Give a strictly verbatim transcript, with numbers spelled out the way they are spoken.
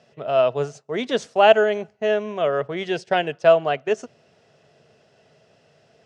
Uh, was were you just flattering him, or were you just trying to tell him like this?